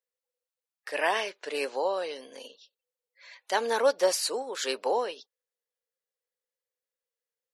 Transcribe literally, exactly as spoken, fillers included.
Край привольный, там народ досужий, бой.